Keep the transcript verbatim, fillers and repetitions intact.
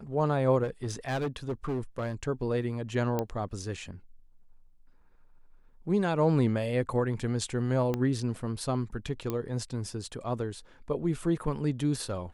one iota is added to the proof by interpolating a general proposition. We not only may, according to Mister Mill, reason from some particular instances to others, but we frequently do so.